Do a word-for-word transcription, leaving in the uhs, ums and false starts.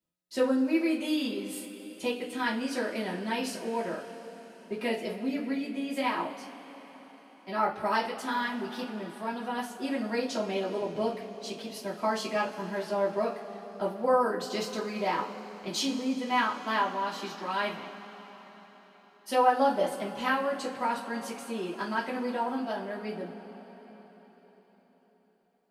So when we read these, take the time. These are in a nice order. Because if we read these out in our private time, we keep them in front of us. Even Rachel made a little book she keeps in her car. She got it from her daughter Brooke, of words just to read out. And she reads them out loud while she's driving. So I love this. Empowered to prosper and succeed. I'm not going to read all of them, but I'm going to read them